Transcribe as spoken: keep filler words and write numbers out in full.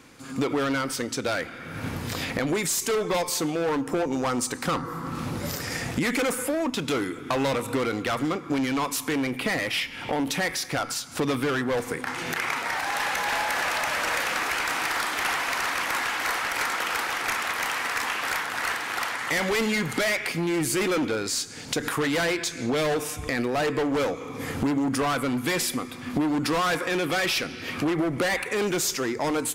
that we're announcing today. And we've still got some more important ones to come. You can afford to do a lot of good in government when you're not spending cash on tax cuts for the very wealthy. And when you back New Zealanders to create wealth and labour will, we will drive investment, we will drive innovation, we will back industry on its